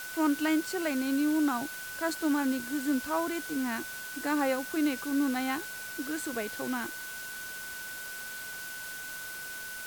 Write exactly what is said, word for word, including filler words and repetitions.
Frontline सोलायनायनि उनाव कास्ट'मारनि गोजोनथाव रेटिंआ गाहायाव फैनायखौ नुनाया गोसो बायथावना।